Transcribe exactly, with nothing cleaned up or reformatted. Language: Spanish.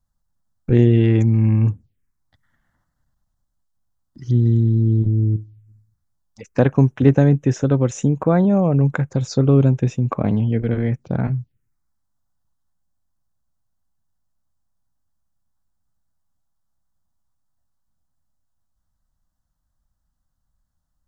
Em, y estar completamente solo por cinco años o nunca estar solo durante cinco años. Yo creo que está...